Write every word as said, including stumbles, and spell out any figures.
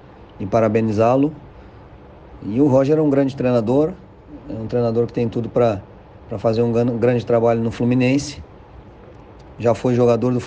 e parabenizá-lo. E o Roger é um grande treinador, é um treinador que tem tudo para para fazer um grande trabalho no Fluminense. Já foi jogador do